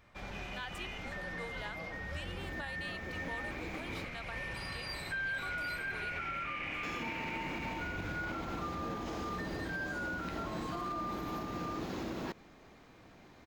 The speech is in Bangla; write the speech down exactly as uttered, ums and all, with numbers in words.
নাজিব মুতুল্লাহ দিল্লির বাইরে একটি বড় মুঘল সেনাবাহিনীকে একত্রিত করে